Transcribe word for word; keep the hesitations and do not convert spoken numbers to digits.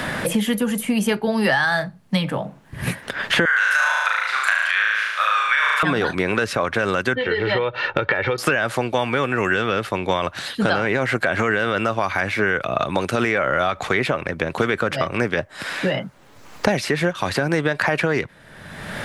其实就是去一些公园那种。是。这么有名的小镇了，就只是说呃感受自然风光，没有那种人文风光了。可能要是感受人文的话，还是呃蒙特利尔啊、魁省那边、魁北克城那边。对。但是其实好像那边开车也